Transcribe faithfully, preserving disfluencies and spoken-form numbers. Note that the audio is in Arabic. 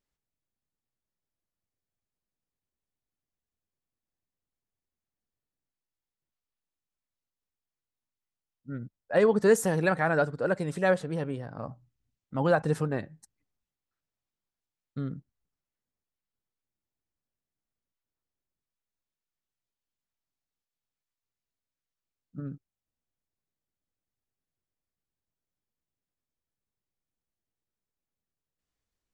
مم. ايوه كنت لسه هكلمك عنها دلوقتي، كنت اقول لك ان في لعبه شبيهه بيها اه، موجوده على التليفونات. امم. امم.